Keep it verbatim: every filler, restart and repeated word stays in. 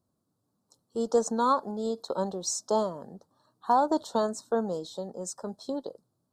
He does not need to understand how the transformation is computed.